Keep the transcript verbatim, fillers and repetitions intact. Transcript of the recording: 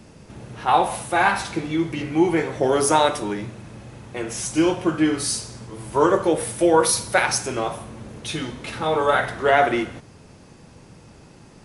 How fast can you be moving horizontally and still produce vertical force fast enough to counteract gravity